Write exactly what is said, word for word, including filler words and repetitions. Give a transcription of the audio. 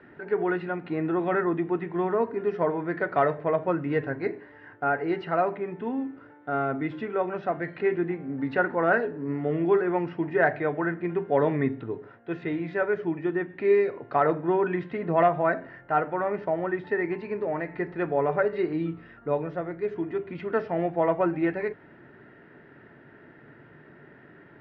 তাকে বলেছিলাম কেন্দ্র ঘরের অধিপতি গ্রহরাও কিন্তু সর্বাপেক্ষা কারক ফলাফল দিয়ে থাকে। আর এছাড়াও কিন্তু বৃশ্চিক লগ্ন সাপেক্ষে যদি বিচার করা হয় মঙ্গল এবং সূর্য একে অপরের কিন্তু পরম মিত্র, তো সেই হিসাবে সূর্যদেবকে কারক গ্রহর লিস্টেই ধরা হয়। তারপরও আমি সম লিস্টে রেখেছি, কিন্তু অনেক ক্ষেত্রে বলা হয় যে এই লগ্ন সাপেক্ষে সূর্য কিছুটা সম ফলাফল দিয়ে থাকে।